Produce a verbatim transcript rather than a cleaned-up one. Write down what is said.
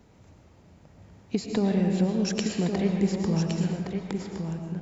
история золушки смотреть бесплатно